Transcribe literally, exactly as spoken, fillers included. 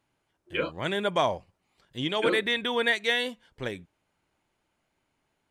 Yep. Running the ball. And you know what yep. they didn't do in that game? Play